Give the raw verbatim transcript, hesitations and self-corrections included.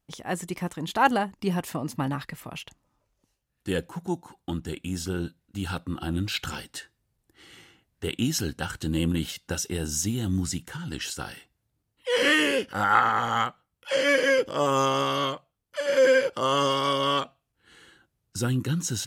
Ich, also die Katrin Stadler, die hat für uns mal nachgeforscht. Der Kuckuck und der Esel, die hatten einen Streit. Der Esel dachte nämlich, dass er sehr musikalisch sei. Sein ganzes